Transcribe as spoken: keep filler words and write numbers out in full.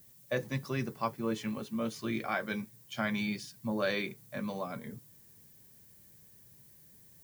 Ethnically, the population was mostly Iban, Chinese, Malay, and Melanau.